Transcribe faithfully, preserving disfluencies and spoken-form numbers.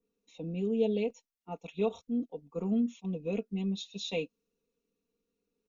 Famyljelid hat rjochten op grûn fan de wurknimmersfersikering.